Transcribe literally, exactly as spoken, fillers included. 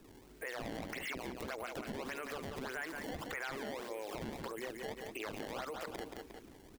però que sí que pot aguantar per lo menos dos o tres anys esperant el projecte i claro,